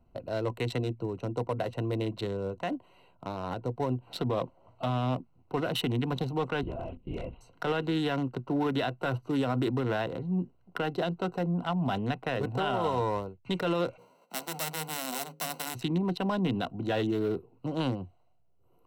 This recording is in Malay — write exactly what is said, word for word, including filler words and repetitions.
uh, location itu, contoh production manager kan, uh, ataupun sebab uh, production ni dia macam sebuah kerajaan. Yes. Kalau ada yang ketua di atas tu yang ambil berat, kerajaan tu akan aman lah kan. Betul. Ha. Ni kalau aku bagi orang sini macam mana nak berjaya. Mm-mm.